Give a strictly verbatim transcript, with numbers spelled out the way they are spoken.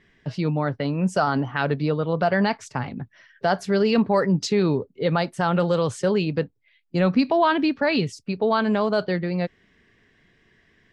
a few more things on how to be a little better next time. That's really important too. It might sound a little silly, but you know, people want to be praised. People want to know that they're doing a